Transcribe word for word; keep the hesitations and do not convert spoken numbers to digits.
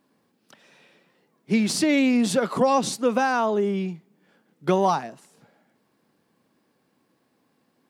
He sees across the valley Goliath.